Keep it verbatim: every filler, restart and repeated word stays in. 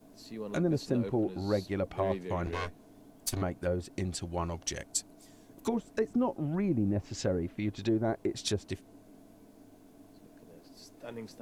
So and then a simple regular pathfinder here to make those into one object. Of course, it's not really necessary for you to do that. It's just if... Standing